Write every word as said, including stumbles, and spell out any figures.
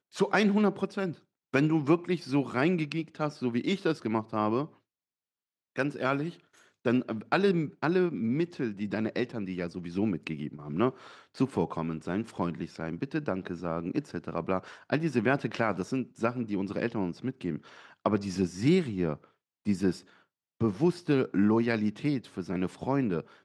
Zu hundert Prozent. Wenn du wirklich so reingegeekt hast, so wie ich das gemacht habe, ganz ehrlich, dann äh, alle, alle Mittel, die deine Eltern dir ja sowieso mitgegeben haben, ne? Zuvorkommend sein, freundlich sein, bitte Danke sagen, et cetera bla. All diese Werte, klar, das sind Sachen, die unsere Eltern uns mitgeben. Aber diese Serie, dieses bewusste Loyalität für seine Freunde,